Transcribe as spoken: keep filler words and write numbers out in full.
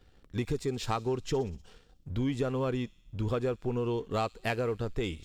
লিখেছেন সাগর চৌং। দুই জানুয়ারি দু হাজার পনেরো রাত এগারোটা তেইশ।